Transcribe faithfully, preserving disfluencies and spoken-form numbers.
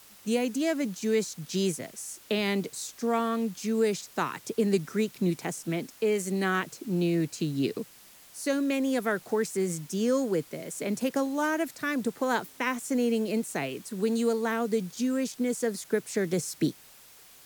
the idea of a Jewish Jesus and strong Jewish thought in the Greek New Testament is not new to you. So many of our courses deal with this and take a lot of time to pull out fascinating insights when you allow the Jewishness of Scripture to speak.